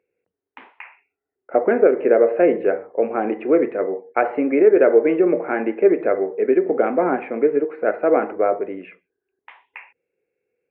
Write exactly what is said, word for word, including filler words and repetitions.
Kakwenzarukira Abasaija omuhandiiki w'ebitabo asingwire ebirabo bingi omu kuhandiika ebitabo ebiri kugamba aha nshonga eziri kusaasa abantu ba buriijo.